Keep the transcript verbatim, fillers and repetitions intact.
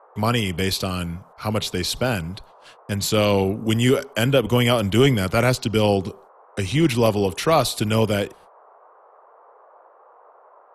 money based on how much they spend. And so when you end up going out and doing that, that has to build a huge level of trust to know that